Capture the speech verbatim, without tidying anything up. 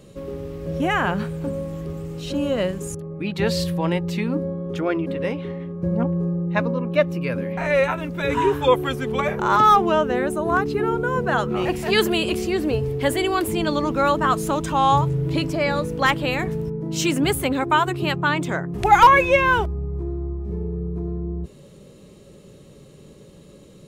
Yeah, she is. We just wanted to join you today. You know, have a little get-together. Hey, I didn't pay you for a frisbee player. Oh, well, there's a lot you don't know about me. Excuse me, excuse me. Has anyone seen a little girl about so tall, pigtails, black hair? She's missing. Her father can't find her. Where are you?